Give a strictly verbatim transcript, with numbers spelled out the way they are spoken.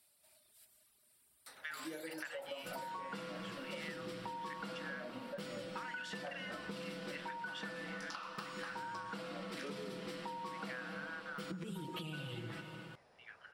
Pero estar allí, sonido, se escucha. Ah, yo sí creo que es responsabilidad de cada, de cada, digamos,